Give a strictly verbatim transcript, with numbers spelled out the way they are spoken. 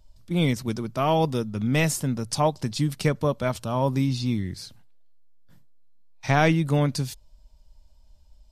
experience with with all the, the mess and the talk that you've kept up after all these years, how are you going to